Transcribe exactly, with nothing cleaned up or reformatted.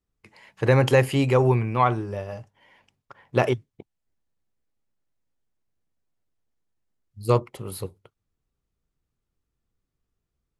فدايما تلاقي فيه جو من نوع ال لا إيه، بالظبط بالظبط.